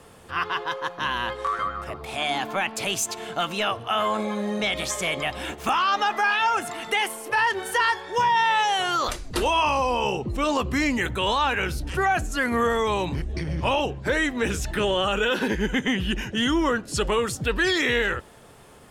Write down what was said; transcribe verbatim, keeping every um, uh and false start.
Prepare for a taste of your own medicine. Farmer Bros, dispense at will! Whoa! Filipina Colada's dressing room! Oh, hey, Miss Colada. You weren't supposed to be here.